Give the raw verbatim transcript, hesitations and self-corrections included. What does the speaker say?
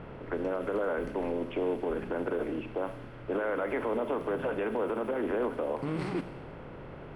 Primero te lo agradezco mucho por esta entrevista. Y la verdad que fue una sorpresa ayer, por eso no te avisé, Gustavo.